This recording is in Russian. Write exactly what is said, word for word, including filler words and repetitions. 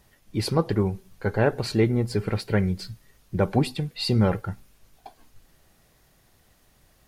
И смотрю, какая последняя цифра страницы, допустим, семерка.